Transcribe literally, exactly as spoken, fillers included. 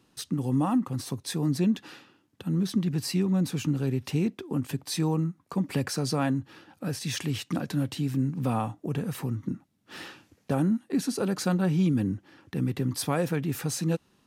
Romankonstruktion sind, dann müssen die Beziehungen zwischen Realität und Fiktion komplexer sein als die schlichten Alternativen wahr oder erfunden. Dann ist es Alexander Hiemen, der mit dem Zweifel die Faszination